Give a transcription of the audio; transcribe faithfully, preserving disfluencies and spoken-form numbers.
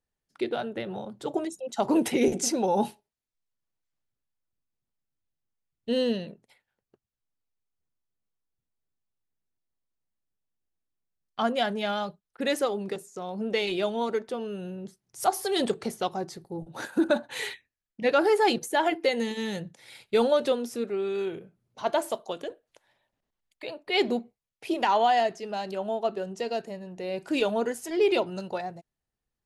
기도 한데 뭐 쪼끔 있으면 적응되겠지 뭐. 음. 아니 아니야. 그래서 옮겼어. 근데 영어를 좀 썼으면 좋겠어 가지고. 내가 회사 입사할 때는 영어 점수를 받았었거든? 꽤, 꽤 높이 나와야지만 영어가 면제가 되는데 그 영어를 쓸 일이 없는 거야, 내가.